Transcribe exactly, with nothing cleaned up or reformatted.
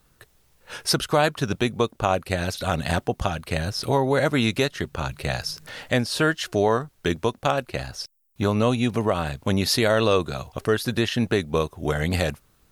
Subscribe to the Big Book Podcast on Apple Podcasts or wherever you get your podcasts, and search for Big Book Podcast. You'll know you've arrived when you see our logo, a first edition Big Book wearing headphones.